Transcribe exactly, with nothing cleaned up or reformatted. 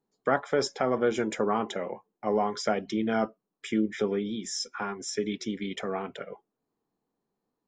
Breakfast Television Toronto, alongside Dina Pugliese on City T V Toronto.